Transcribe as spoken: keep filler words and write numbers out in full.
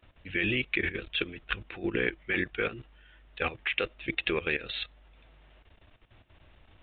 Die Valley gehört zur Metropole Melbourne, der Hauptstadt Victorias.